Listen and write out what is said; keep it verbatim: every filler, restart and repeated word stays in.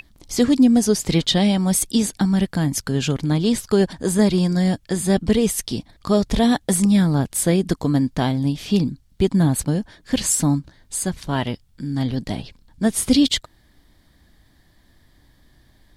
Сьогодні ми зустрічаємось із американською журналісткою Заріною Забрискі, котра зняла цей документальний фільм під назвою «Херсон. Сафарі на людей». Над стрічкою